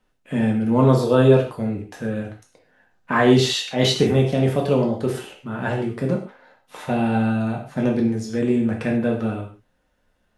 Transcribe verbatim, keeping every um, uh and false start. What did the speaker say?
آه، من وانا صغير كنت آه، عايش عشت هناك يعني فترة وانا طفل مع اهلي وكده. ف... فانا بالنسبة لي المكان ده